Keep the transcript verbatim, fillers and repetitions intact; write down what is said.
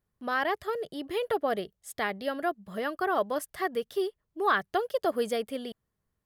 Marathon event ପରେ ଷ୍ଟାଡିୟମର ଭୟଙ୍କର ଅବସ୍ଥା ଦେଖି ମୁଁ ଆତଙ୍କିତ ହୋଇଯାଇଥିଲି।